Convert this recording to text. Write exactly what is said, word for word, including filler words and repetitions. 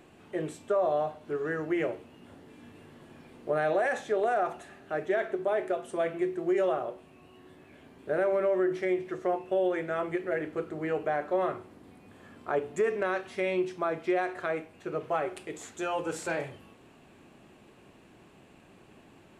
install the rear wheel. When I last you left, I jacked the bike up so I can get the wheel out. Then I went over and changed the front pulley. Now I'm getting ready to put the wheel back on. I did not change my jack height to the bike. It's still the same.